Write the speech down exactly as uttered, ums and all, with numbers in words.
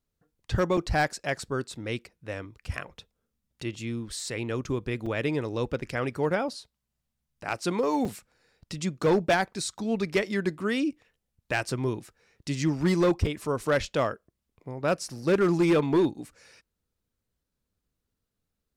TurboTax experts make them count. Did you say no to a big wedding and elope at the county courthouse? That's a move. Did you go back to school to get your degree? That's a move. Did you relocate for a fresh start? Well, that's literally a move.